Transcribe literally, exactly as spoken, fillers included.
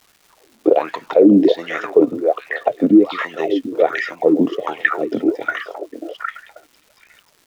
Para encontrar un diseño de código, afirma que fundáis una organización con curso público internacional.